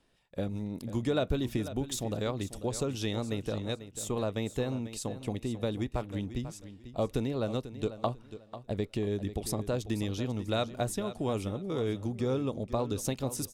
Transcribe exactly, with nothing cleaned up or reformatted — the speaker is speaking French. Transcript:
Euh, Google, Apple et Facebook sont d'ailleurs les trois seuls géants de l'Internet sur la vingtaine qui, sont, qui ont été évalués par Greenpeace à obtenir la note de A avec euh, des pourcentages d'énergie renouvelable assez encourageants. Euh, Google, on parle de cinquante-six